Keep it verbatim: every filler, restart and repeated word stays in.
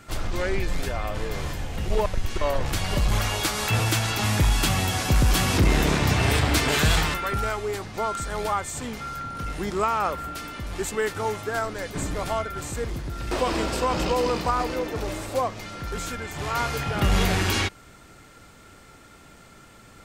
Crazy out here. What the Right now we in Bronx, N Y C. We live. This is where it goes down at. This is the heart of the city. Fucking trucks rolling by, we don't give a fuck. This shit is live and down here.